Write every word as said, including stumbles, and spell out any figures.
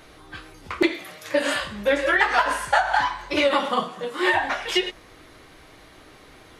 Because there's three of us. You know.